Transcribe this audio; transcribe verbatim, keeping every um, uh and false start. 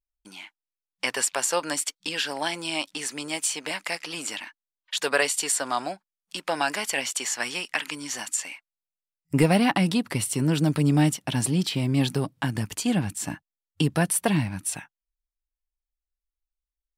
Это способность и желание изменять себя как лидера, чтобы расти самому и помогать расти своей организации. Говоря о гибкости, нужно понимать различия между адаптироваться и подстраиваться.